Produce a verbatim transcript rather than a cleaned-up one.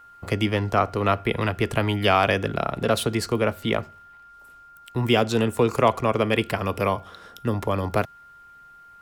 che è diventato una, una pietra miliare della, della sua discografia. Un viaggio nel folk rock nordamericano però non può non parlare.